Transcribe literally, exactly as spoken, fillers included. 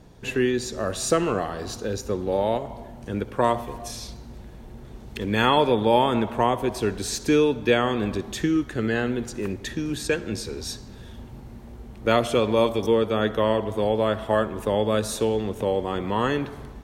Entries are summarized as the law and the prophets. And now the law and the prophets are distilled down into two commandments in two sentences. Thou shalt love the Lord thy God with all thy heart, and with all thy soul, and with all thy mind.